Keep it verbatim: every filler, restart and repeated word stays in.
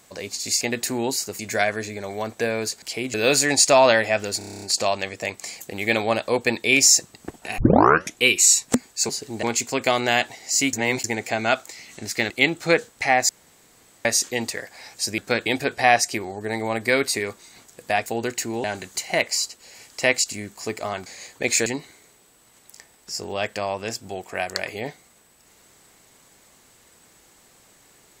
H D SCADA tools. The drivers, you're going to want those. Okay, those are installed. I already have those installed and everything. Then you're going to want to open Ace. Ace. So once you click on that, seek name is going to come up, and it's going to input pass. Press enter. So the put input passkey. What we're going to want to go to the back folder tool down to text. Text. You click on. Make sure. Select all this bullcrap right here.